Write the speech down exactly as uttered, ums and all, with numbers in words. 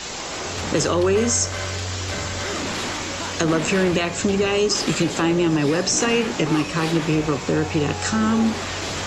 As always, I love hearing back from you guys. You can find me on my website at my cognitive behavioral therapy dot com.